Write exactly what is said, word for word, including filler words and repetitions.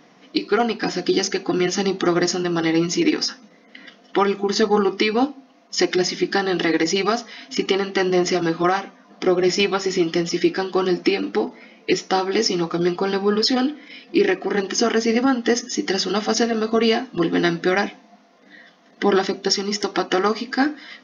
y crónicas, aquellas que comienzan y progresan de manera insidiosa. Por el curso evolutivo se clasifican en regresivas si tienen tendencia a mejorar, progresivas si se intensifican con el tiempo, estables si no cambian con la evolución, y recurrentes o recidivantes si tras una fase de mejoría vuelven a empeorar. Por la afectación histopatológica